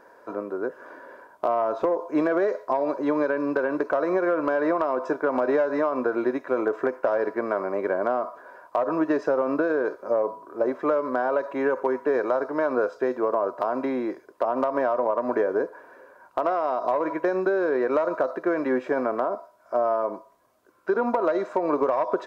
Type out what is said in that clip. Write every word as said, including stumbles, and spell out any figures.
இருந்தது. ஸோ இனவே அவங்க இவங்க ரெண்டு ரெண்டு கலைஞர்கள் மேலேயும் நான் வச்சிருக்கிற மரியாதையும் அந்த லிரிக்கில் ரிஃப்ளெக்ட் ஆகிருக்குன்னு நான் நினைக்கிறேன். ஏன்னா அருண் விஜய் சார் வந்து லைஃப்பில் மேலே கீழே போயிட்டு எல்லாருக்குமே அந்த ஸ்டேஜ் வரும், அதை தாண்டி தாண்டாமல் யாரும் வர முடியாது. ஆனால் அவர்கிட்டேருந்து எல்லாரும் கற்றுக்க வேண்டிய விஷயம் என்னென்னா, திரும்ப லைஃப் உங்களுக்கு ஒரு ஆப்பர்ச்சுனிட்டி